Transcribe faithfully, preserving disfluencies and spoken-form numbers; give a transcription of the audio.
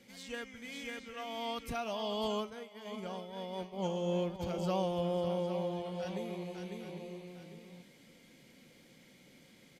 جبریل را ترانه یا مرتضی